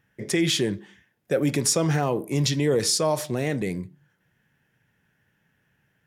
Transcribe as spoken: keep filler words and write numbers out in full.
expectation that we can somehow engineer a soft landing